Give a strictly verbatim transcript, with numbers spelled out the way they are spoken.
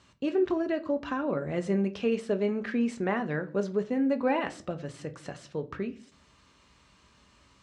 Even political power, as in the case of Increase Mather, was within the grasp of a successful priest.